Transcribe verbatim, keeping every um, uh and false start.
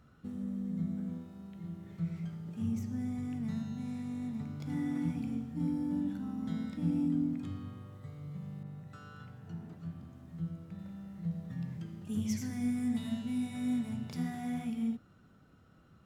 These when I'm in a tired